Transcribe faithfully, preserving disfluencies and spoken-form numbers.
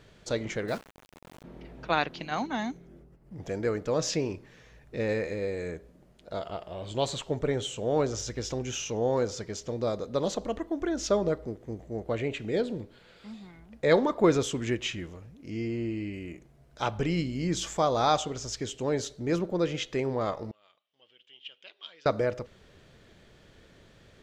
consegue enxergar? Claro que não, né? Entendeu? Então, assim, é, é, a, a, as nossas compreensões, essa questão de sonhos, essa questão da, da nossa própria compreensão, né, com, com, com a gente mesmo, uhum. é uma coisa subjetiva. E abrir isso, falar sobre essas questões, mesmo quando a gente tem uma, uma, uma vertente até mais aberta,